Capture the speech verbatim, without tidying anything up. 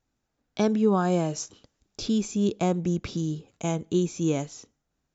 M U I S T C M B P and A C S